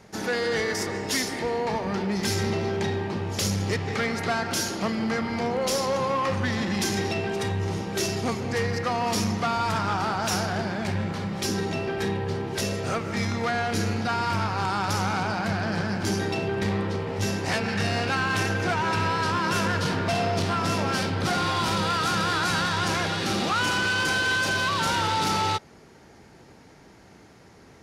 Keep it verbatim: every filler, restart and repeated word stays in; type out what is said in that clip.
Face before me, it brings back a memory of days gone by, of you and I. And then I cry, oh how I cry. Whoa.